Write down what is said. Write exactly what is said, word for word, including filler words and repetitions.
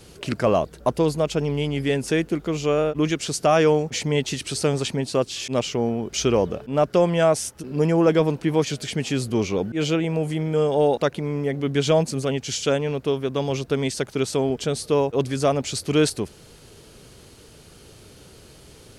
kilka lat. A to oznacza nie mniej, nie więcej, tylko że ludzie przestają śmiecić, przestają zaśmiecać naszą przyrodę. Natomiast no nie ulega wątpliwości, że tych śmieci jest dużo. Jeżeli mówimy o takim jakby bieżącym zanieczyszczeniu, no to wiadomo, że te miejsca, które są często odwiedzane przez turystów,